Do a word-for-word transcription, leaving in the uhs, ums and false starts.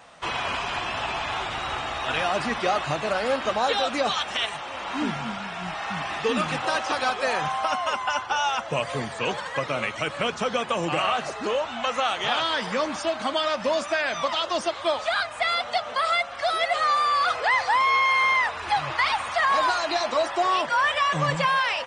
अरे आज ये क्या खाकर आए हैं, कमाल कर दिया। दोनों कितना अच्छा गाते हैं। पाक्योंगसोक पता नहीं था इतना अच्छा गाता होगा। आज तो मजा आ गया। हाँ, योंगसोक हमारा दोस्त है, बता दो सबको। योंगसोक तुम बहुत कूल हो, तुम बेस्ट हो। मजा आ गया दोस्तों। एक और राउंड हो जाए।